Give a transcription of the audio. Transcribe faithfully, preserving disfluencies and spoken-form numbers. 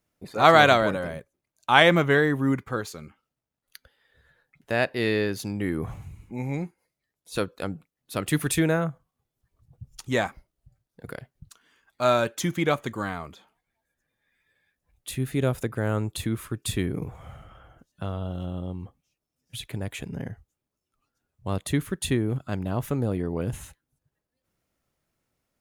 So all right, all right, all right. I am a very rude person. That is new. Mm-hmm. So I'm so I'm two for two now? Yeah. Okay. Uh, two feet off the ground. Two feet off the ground, two for two. Um, there's a connection there. Well, two for two, I'm now familiar with.